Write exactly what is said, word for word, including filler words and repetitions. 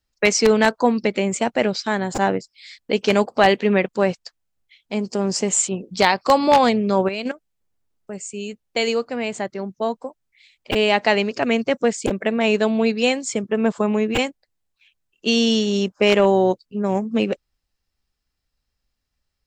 Ha sido una competencia pero sana, ¿sabes? De quién ocupar el primer puesto. Entonces, sí, ya como en noveno, pues sí, te digo que me desaté un poco. Eh, académicamente, pues siempre me ha ido muy bien, siempre me fue muy bien. Y, pero no, me iba-